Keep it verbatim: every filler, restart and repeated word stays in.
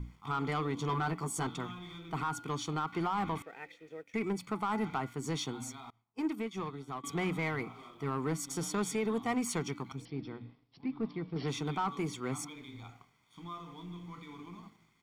Palmdale Regional Medical Center. The hospital shall not be liable for actions or treatments provided by physicians. Individual results may vary. There are risks associated with any surgical procedure. Speak with your physician about these risks.